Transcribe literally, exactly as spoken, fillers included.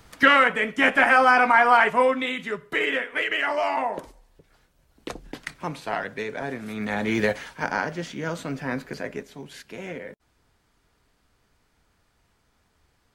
Good, then get the hell out of my life. Who needs you? Beat it. Leave me alone. I'm sorry, babe. I didn't mean that either. I, I just yell sometimes because I get so scared.